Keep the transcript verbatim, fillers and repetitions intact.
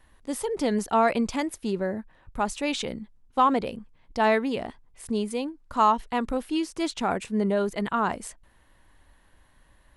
The symptoms are intense fever, prostration, vomiting, diarrhea, sneezing, cough, and profuse discharge from the nose and eyes.